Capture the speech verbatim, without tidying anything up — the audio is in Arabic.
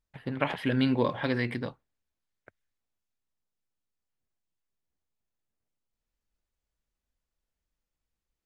فين راح فلامينجو او حاجه زي كده.